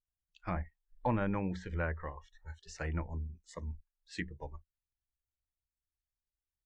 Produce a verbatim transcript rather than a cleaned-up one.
Hi. On a normal civil aircraft, I have to say, not on some super bomber.